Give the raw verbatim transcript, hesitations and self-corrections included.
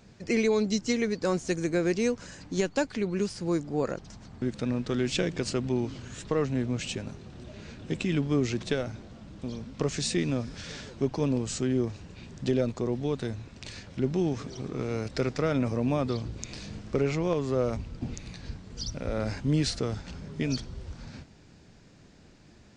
Или он детей любит, он всегда говорил, я так люблю свой город. Віктор Анатолійович Чайка – це був справжній мужчина, який любив життя, професійно виконував свою ділянку роботи, любив територіальну громаду, переживав за місто. Він